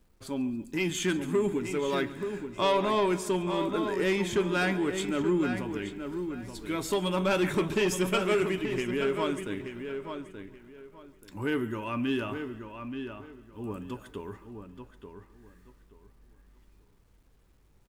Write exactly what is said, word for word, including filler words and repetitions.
some ancient some ruins. Ancient they were like, ruins. oh were no, like, it's some oh, no, ancient some language ancient in a ruin something. It's got some of the medical piece. If I've ever been to him, yeah, fine thing. Oh, here we go, Amia. Here we go, Amia. Oh, a doctor. Oh, a doctor.